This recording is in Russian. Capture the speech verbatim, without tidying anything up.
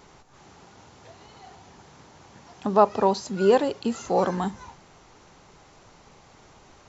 вопрос веры и формы